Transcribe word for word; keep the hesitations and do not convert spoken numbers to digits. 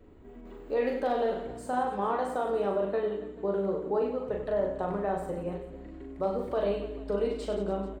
எழுத்தாளர் ச மாடசாமி அவர்கள் ஒரு ஓய்வு பெற்ற தமிழாசிரியர். வகுப்பறை, தொழிற்சங்கம்,